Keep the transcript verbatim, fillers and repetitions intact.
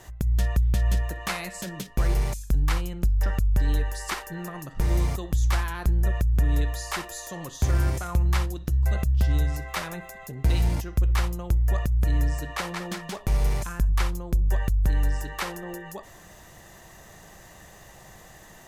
Hit the gas and the brake, and then the truck dips. Sitting on the hood, ghost riding the whip. Sips so much syrup, I don't know what the clutch is. If I ain't fucking danger, but don't know what is. I don't know what, I don't know what is. I don't know what.